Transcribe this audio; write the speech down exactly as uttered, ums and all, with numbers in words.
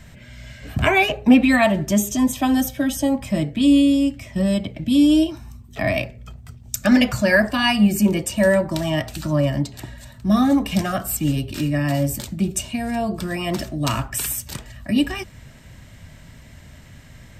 All right, maybe you're at a distance from this person. Could be, could be. All right, I'm gonna clarify using the tarot gland. gland. Mom cannot speak, you guys. The tarot grand lux. Are you guys?